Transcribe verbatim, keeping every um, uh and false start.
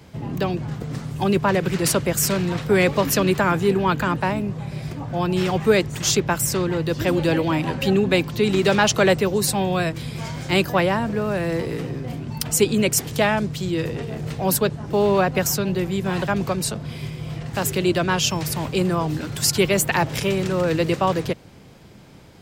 Donc, on n'est pas à l'abri de ça, personne. Là. Peu importe si on est en ville ou en campagne, on, est, on peut être touché par ça, là, de près ou de loin. Là. Puis nous, ben écoutez, les dommages collatéraux sont euh, incroyables. Là. Euh, c'est inexplicable, puis euh, on ne souhaite pas à personne de vivre un drame comme ça, parce que les dommages sont, sont énormes. Là. Tout ce qui reste après là, le départ de quelqu'un.